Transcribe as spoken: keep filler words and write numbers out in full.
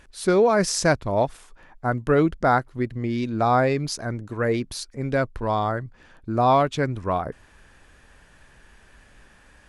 So I set off, and brought back with me limes and grapes in their prime, large and ripe.